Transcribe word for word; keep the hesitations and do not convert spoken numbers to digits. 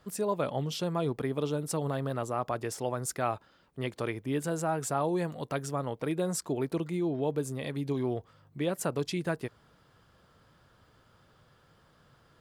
Cieľové omše majú prívržencov najmä na západe Slovenska. V niektorých diecézách záujem o tzv. Tridentskú liturgiu vôbec neevidujú. Viac sa dočítate